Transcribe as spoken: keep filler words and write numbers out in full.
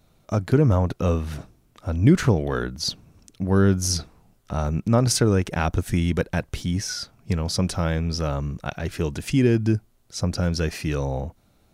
a good amount of uh, neutral words, words um, not necessarily like apathy, but at peace. You know, sometimes um, I, I feel defeated. Sometimes I feel